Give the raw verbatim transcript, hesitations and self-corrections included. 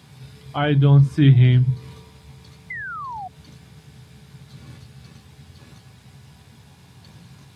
I don't see him.